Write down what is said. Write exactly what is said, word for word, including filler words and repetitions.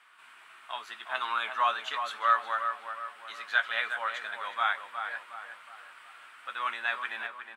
Obviously, depending on how dry the chips were, were is exactly how far it's going to go back. But they're only now been in it.